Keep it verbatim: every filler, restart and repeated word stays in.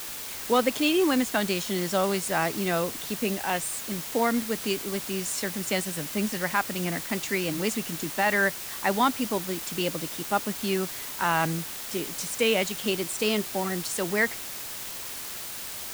Well, the Canadian Women's Foundation is always, uh, you know, keeping us informed with the with these circumstances and things that are happening in our country and ways we can do better. I want people to be able to keep up with you, um, to, to stay educated, stay informed. So where